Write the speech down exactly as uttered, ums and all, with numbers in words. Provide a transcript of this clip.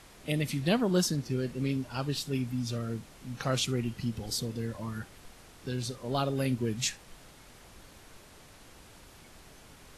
And if you've never listened to it, I mean, obviously these are incarcerated people, so there are there's a lot of language.